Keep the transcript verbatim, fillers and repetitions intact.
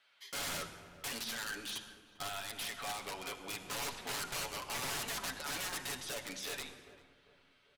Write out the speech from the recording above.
uh, concerns uh, in Chicago that we both were, I never, I never did Second City.